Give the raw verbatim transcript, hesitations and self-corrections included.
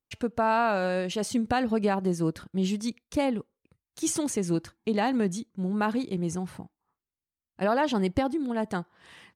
je peux pas, euh, j'assume pas le regard des autres. Mais je lui dis, quel, qui sont ces autres? Et là, elle me dit, mon mari et mes enfants. Alors là, j'en ai perdu mon latin.